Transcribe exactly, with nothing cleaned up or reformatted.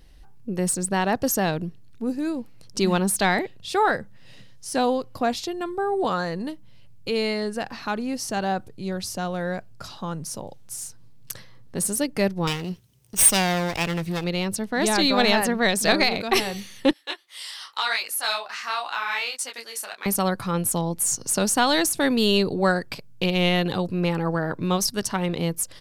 This is that episode. Woohoo. Do you want to start? Sure. So question number one is, how do you set up your seller consults? This is a good one. So I don't know if you want me to answer first yeah, or you want ahead. to answer first. No, okay. Go ahead. All right. So how I typically set up my seller consults. So sellers for me work in a manner where most of the time it's